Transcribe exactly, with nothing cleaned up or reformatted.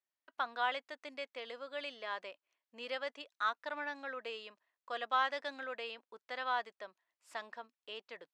പങ്കാളിത്തത്തിന്റെ തെളിവുകളില്ലാതെ നിരവധി ആക്രമണങ്ങളുടെയും കൊലപാതകങ്ങളുടെയും ഉത്തരവാദിത്തം സംഘം ഏറ്റെടുത്തു.